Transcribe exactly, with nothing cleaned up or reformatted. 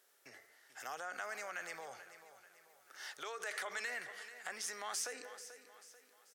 And I don't know anyone anymore. Lord, they're coming in, and he's in my seat.